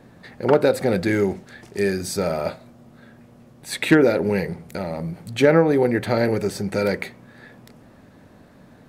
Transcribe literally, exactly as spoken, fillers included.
And what that's going to do is uh, secure that wing. Um, generally when you're tying with a synthetic